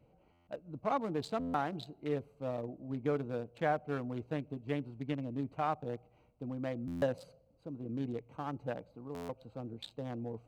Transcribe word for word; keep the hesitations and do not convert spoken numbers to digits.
Uh, the problem is sometimes if uh, we go to the chapter and we think that James is beginning a new topic, then we may miss some of the immediate context that really helps us understand more